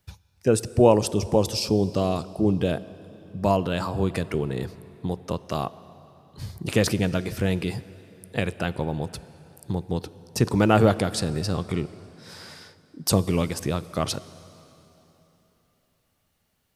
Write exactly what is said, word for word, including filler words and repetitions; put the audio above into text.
tietysti puolustus, puolustussuuntaa, Kunde, Balde ihan huikea duunia, mutta tota, ja keskikentälläkin Frenki erittäin kova, mutta mut, mut. sitten kun mennään hyökkäykseen, niin se on kyllä, se on kyllä oikeasti aika karse.